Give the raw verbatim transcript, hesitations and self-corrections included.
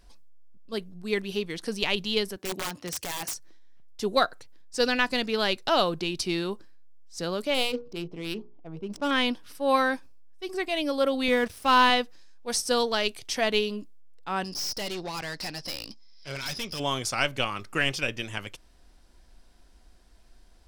like weird behaviors, because the idea is that they want this gas to work. So they're not going to be like, oh, day two, still okay. Day three, everything's fine. Four, things are getting a little weird. Five, we're still like treading on steady water kind of thing. I mean, I think the longest I've gone, granted I didn't have a